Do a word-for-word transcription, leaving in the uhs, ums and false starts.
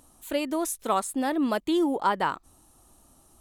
अल्फ्रेदो Stroessner Matiauda